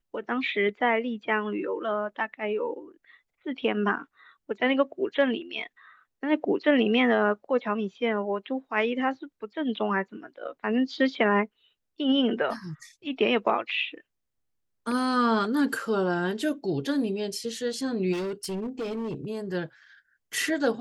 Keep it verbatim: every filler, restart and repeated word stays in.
我当时在丽江旅游了大概有四天吧，我在那个古镇里面，那古镇里面的过桥米线，我就怀疑它是不正宗还是怎么的，反正吃起来硬硬的，一点也不好吃。啊，那可能就古镇里面，其实像旅游景点里面的吃的